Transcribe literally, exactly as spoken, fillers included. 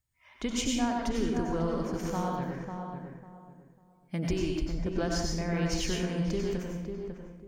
Did she not do the will of the Father? Indeed, the Blessed Mary certainly did the